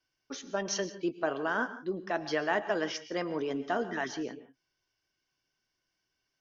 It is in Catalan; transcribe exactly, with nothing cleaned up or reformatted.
Van sentir parlar d'un cap gelat a l'extrem oriental d'Àsia.